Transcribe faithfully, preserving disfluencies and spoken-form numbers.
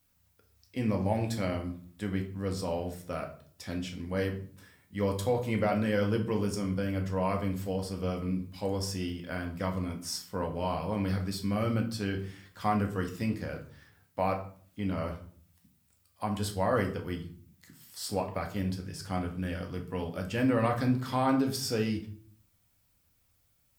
in the long term, do we resolve that tension where you're talking about neoliberalism being a driving force of urban policy and governance for a while, and we have this moment to kind of rethink it. But, you know, I'm just worried that we slot back into this kind of neoliberal agenda, and I can kind of see